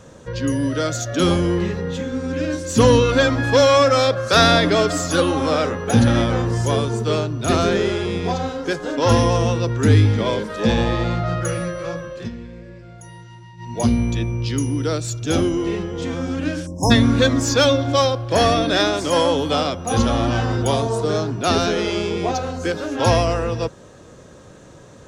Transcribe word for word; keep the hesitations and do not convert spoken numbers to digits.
Judas do sold him for a bag of silver. Bitter was the night before the break of day. What did Judas do? Hang himself upon an altar. Bitter was the night before the